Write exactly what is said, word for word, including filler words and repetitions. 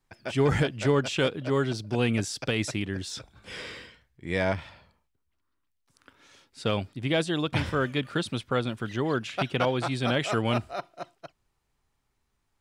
George, George, George's bling is space heaters. Yeah. So if you guys are looking for a good Christmas present for George, he could always use an extra one.